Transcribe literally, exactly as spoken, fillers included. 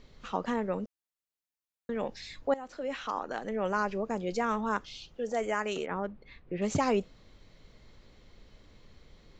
好看的容那种味道特别好的那种蜡烛，我感觉这样的话，就是在家里，然后比如说下雨